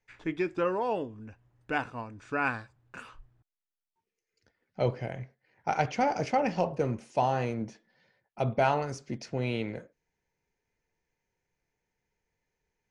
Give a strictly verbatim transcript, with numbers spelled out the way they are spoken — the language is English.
to get their own back on track. Okay. I, I try I try to help them find a balance between